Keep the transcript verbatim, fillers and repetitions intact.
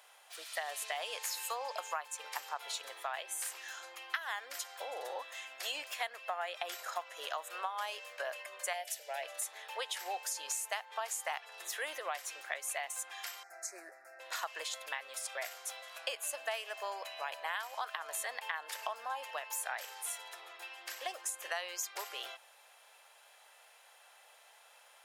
Every Thursday, it's full of writing and publishing advice, and or you can buy a copy of my book, Dare to Write, which walks you step by step through the writing process to published manuscript. It's available right now on Amazon and on my website. Links to those will be